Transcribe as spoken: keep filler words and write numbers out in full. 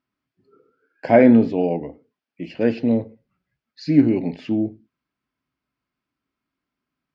Keine Sorge, ich rechne, Sie hören zu.